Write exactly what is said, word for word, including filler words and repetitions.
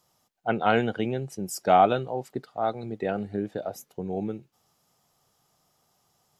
An allen Ringen sind Skalen aufgetragen, mit deren Hilfe Astronomen